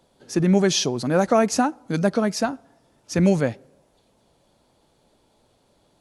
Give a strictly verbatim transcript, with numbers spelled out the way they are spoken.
c'est des mauvaises choses. On est d'accord avec ça? Vous êtes d'accord avec ça? C'est mauvais.